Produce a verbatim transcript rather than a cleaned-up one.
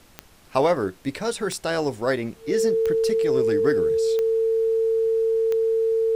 However, because her style of writing isn't particularly rigorous,